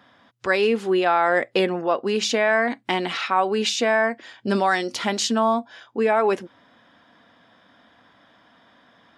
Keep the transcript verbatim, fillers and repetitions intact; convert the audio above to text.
brave we are in what we share and how we share, the more intentional we are with